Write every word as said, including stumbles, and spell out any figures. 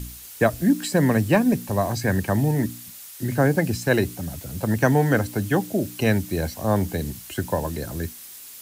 Ja yksi semmoinen jännittävä asia, mikä, mun, mikä on jotenkin selittämätöntä, mikä mun mielestä joku kenties Antin psykologia oli